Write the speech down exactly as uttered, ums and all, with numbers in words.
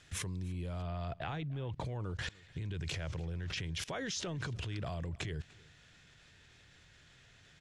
from the uh, Ide Mill corner into the Capitol Interchange. Firestone Complete Auto Care.